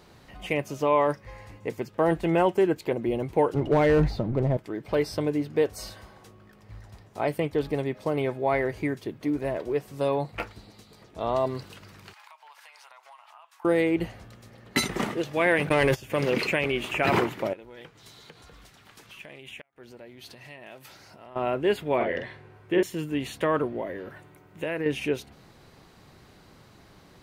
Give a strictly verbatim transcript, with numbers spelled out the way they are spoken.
chances are, if it's burnt and melted, it's going to be an important wire, so I'm going to have to replace some of these bits. I think there's going to be plenty of wire here to do that with, though. Um, a couple of things that I want to upgrade. This wiring harness is from those Chinese choppers, by the way. Those Chinese choppers that I used to have. Uh, this wire, this is the starter wire. That is just